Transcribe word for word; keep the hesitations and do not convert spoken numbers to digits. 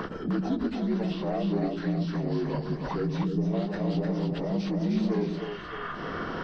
Du coup, bah, tout le monde ensemble, et puis sur euh, à peu près dix mois, quinze ans, vingt ans, se disent euh,